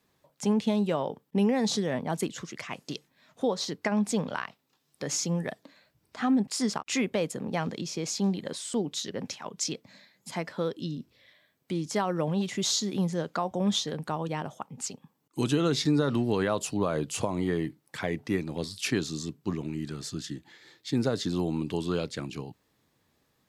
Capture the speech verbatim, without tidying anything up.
今天有您认识的人要自己出去开店，或是刚进来的新人，他们至少具备怎么样的一些心理的素质跟条件，才可以比较容易去适应这个高工时跟高压的环境？我觉得现在如果要出来创业开店的话，是确实是不容易的事情。现在其实我们都是要讲求